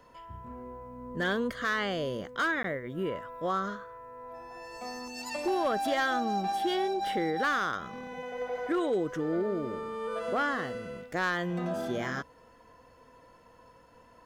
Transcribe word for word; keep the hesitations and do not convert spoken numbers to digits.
能开二月花。过江千尺浪，入竹万竿斜。